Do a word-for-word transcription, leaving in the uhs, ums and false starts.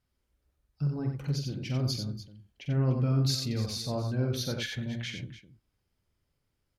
Unlike President Johnson, General Bonesteel saw no such connection.